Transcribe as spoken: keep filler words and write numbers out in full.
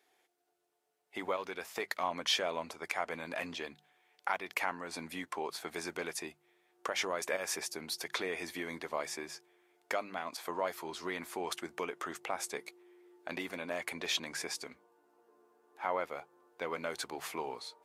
He welded a thick armored shell onto the cabin and engine, added cameras and viewports for visibility, pressurized air systems to clear his viewing devices, gun mounts for rifles reinforced with bulletproof plastic, and even an air conditioning system. However, there were notable flaws.